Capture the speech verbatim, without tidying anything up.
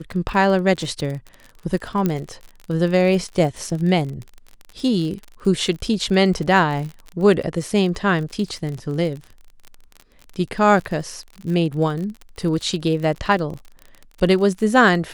would compile a register with a comment of the various deaths of men. He, who should teach men to die, would at the same time teach them to live. Dicarchus made one, to which he gave that title, but it was designed